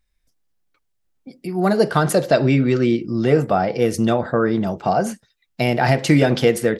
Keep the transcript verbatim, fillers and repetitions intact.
One of the concepts that we really live by is no hurry, no pause. And I have two young kids. They're